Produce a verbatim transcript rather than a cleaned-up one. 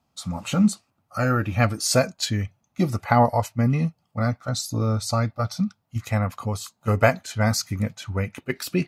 some options. I already have it set to give the power off menu when I press the side button. You can, of course, go back to asking it to wake Bixby.